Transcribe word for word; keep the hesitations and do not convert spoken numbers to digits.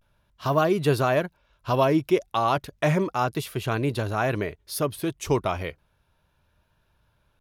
ہوائی جزائر ہوائی کے آٹھ اہم آتش فشانی جزائر میں سب سے چھوٹا ہے۔